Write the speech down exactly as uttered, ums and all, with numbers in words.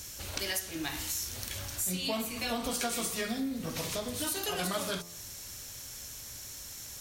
de las primarias. Sí, ¿Cuántos, sí ¿Cuántos casos tienen reportados? Nosotros además de